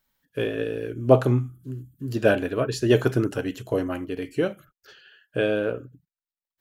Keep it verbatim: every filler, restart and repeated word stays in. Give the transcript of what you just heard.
Eee, bakım giderleri var. İşte yakıtını tabii ki koyman gerekiyor. Eee